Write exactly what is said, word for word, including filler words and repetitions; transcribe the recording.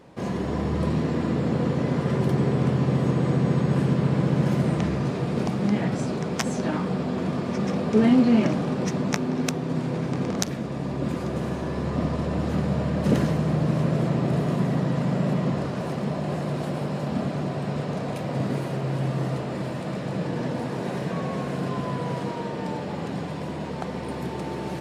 Next stop, Glendale.